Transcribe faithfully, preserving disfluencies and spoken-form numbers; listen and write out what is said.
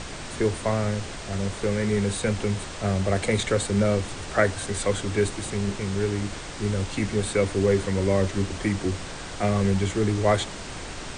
feel fine. I don't feel any of the symptoms, um, but I can't stress enough practicing social distancing and really, you know, keeping yourself away from a large group of people, um, and just really watch